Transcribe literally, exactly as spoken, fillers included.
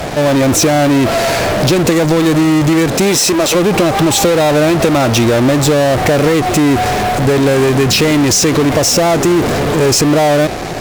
Giovani, anziani, gente che ha voglia di divertirsi, ma soprattutto un'atmosfera veramente magica, in mezzo a carretti dei decenni e secoli passati, eh, sembrava